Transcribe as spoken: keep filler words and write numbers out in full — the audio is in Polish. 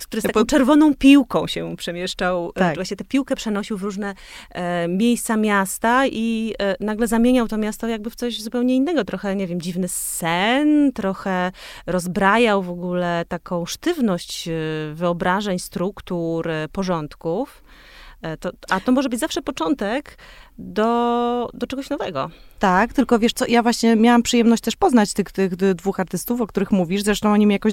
który z taką czerwoną piłką się przemieszczał. Tak. Właśnie tę piłkę przenosił w różne e, miejsca miasta i e, nagle zamieniał to miasto jakby w coś zupełnie innego. Trochę, nie wiem, dziwny sen, trochę rozbrajał w ogóle taką sztywność wyobrażeń, struktur, porządków. To, a to może być zawsze początek do, do czegoś nowego. Tak, tylko wiesz co, ja właśnie miałam przyjemność też poznać tych, tych dwóch artystów, o których mówisz. Zresztą oni mnie jakoś